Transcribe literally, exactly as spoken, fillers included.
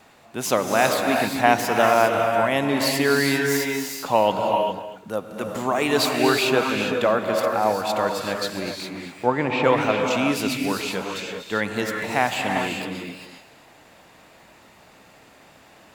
This is our last week in Pasadena, a brand new series called The, the Brightest Worship in the Darkest Hour starts next week. We're going to show how Jesus worshiped during his Passion Week.